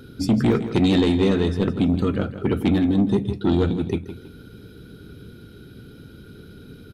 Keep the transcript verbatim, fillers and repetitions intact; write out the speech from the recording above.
Al principio tenía la idea de ser pintora, pero finalmente estudió arquitectura.